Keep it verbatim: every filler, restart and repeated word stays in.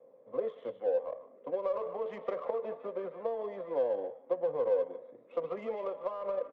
ближче Бога. Тому народ Божий приходить сюди знову і знову, до Богородиці, щоб з її молитвами